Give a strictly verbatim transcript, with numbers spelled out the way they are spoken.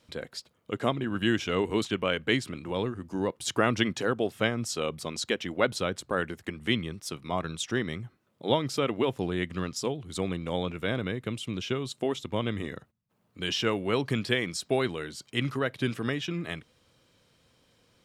Text. A comedy review show hosted by a basement dweller who grew up scrounging terrible fan subs on sketchy websites prior to the convenience of modern streaming, alongside a willfully ignorant soul whose only knowledge of anime comes from the shows forced upon him here. This show will contain spoilers, incorrect information, and